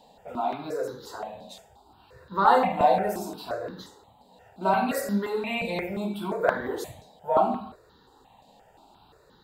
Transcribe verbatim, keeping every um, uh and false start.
blindness as a challenge. Why blindness is a challenge? Blindness mainly gave me two barriers. One,